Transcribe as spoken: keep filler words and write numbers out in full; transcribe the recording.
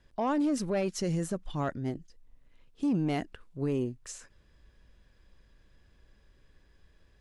On his way to his apartment, he met Wiggs.